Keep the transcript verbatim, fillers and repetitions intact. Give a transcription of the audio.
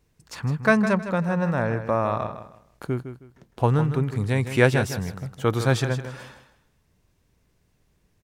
잠깐 잠깐 하는 알바 그 버는 돈 굉장히 귀하지 않습니까? 저도 사실은